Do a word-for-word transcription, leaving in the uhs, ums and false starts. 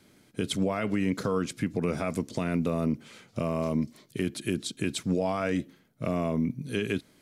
It's why we encourage people to have a plan done. Um, it, it's it's why um, it,